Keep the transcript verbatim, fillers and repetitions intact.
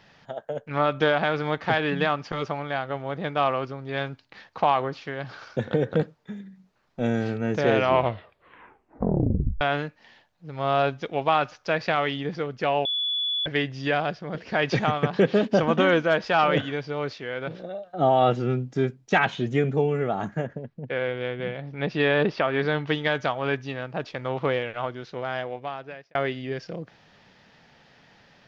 啊，对，还有什么开着一辆车从两个摩天大楼中间跨过去？嗯，那对，确实。然后什么我爸在夏威夷的时候教我开飞机啊，什么开枪啊，什么都是在夏威夷的时候学的。哦，是这驾驶精通是吧？对对对，那些小学生不应该掌握的技能，他全都会。然后就说，哎，我爸在夏威夷的时候